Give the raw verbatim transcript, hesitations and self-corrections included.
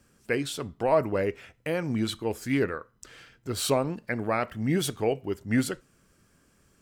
face of Broadway and musical theater. The sung and rapped musical with music